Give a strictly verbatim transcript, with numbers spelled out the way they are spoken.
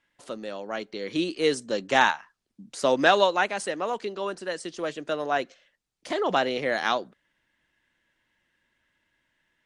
alpha male right there. He is the guy. So Melo, like I said, Melo can go into that situation feeling like, can't nobody in here out